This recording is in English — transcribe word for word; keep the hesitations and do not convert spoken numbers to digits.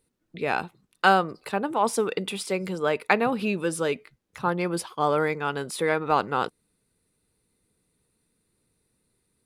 Yeah. Um, kind of also interesting because, like, I know he was like Kanye was hollering on Instagram about not